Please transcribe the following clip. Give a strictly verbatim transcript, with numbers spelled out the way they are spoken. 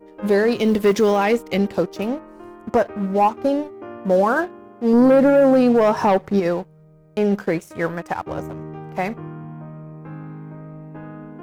very individualized in coaching, but walking more literally will help you increase your metabolism, okay?